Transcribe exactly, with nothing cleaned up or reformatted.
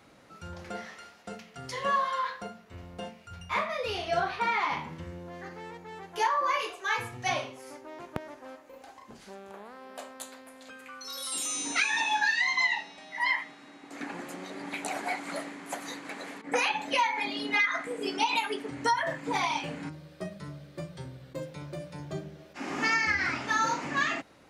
Ta-da! Emily, your hair! Go away, it's my space! Thank you, Emily, now, because you made it we could both play!